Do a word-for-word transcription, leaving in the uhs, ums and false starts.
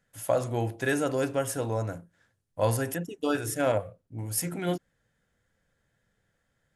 faz gol. Três a dois Barcelona. Aos oitenta e dois assim, ó. Cinco minutos.